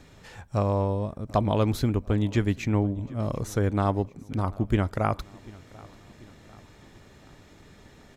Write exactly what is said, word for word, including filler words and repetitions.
Tam ale musím doplnit, že většinou se jedná o nákupy na krátko.